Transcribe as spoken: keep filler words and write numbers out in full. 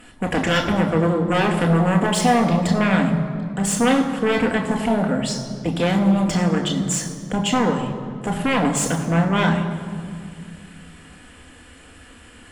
with the dropping of the little glove from the mother's hand into mine. A slight flutter of the fingers began the intelligence, the joy, the fullness of my life.